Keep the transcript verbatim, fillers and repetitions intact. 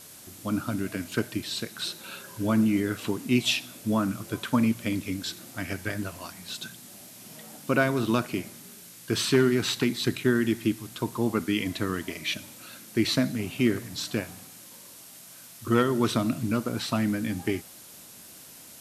one hundred fifty-six, one year for each one of the twenty paintings I had vandalized. But I was lucky. The Syria state security people took over the interrogation. They sent me here instead. Greer was on another assignment in Beirut.